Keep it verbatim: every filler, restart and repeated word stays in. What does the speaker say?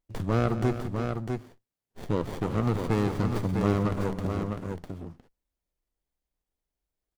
waardig, waardig, zoals Johannes zei van vandaag uit de zon.